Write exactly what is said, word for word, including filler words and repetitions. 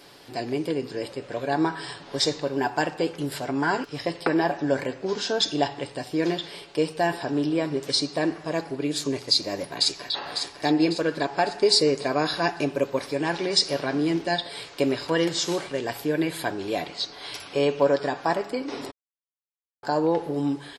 Fundamentalmente dentro de este programa pues es por una parte informar y gestionar los recursos y las prestaciones que estas familias necesitan para cubrir sus necesidades básicas. También por otra parte se trabaja en proporcionarles herramientas que mejoren sus relaciones familiares. Eh, por otra parte, a cabo un